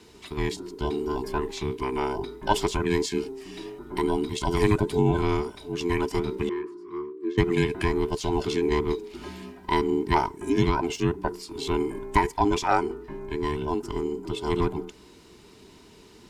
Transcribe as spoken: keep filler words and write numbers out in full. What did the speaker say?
geweest, dan ontvangt ze daarna afscheidsaudiëntie. En dan is het altijd heel goed horen hoe ze Nederland hebben beleefd. Dus we hebben leren kennen wat ze allemaal gezien hebben. En ja, iedere ambassadeur pakt zijn tijd anders aan in Nederland en dat is heel leuk om